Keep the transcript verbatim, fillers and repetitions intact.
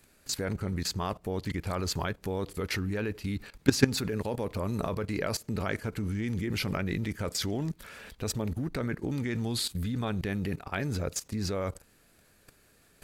werden können wie Smartboard, digitales Whiteboard, Virtual Reality bis hin zu den Robotern. Aber die ersten drei Kategorien geben schon eine Indikation, dass man gut damit umgehen muss, wie man denn den Einsatz dieser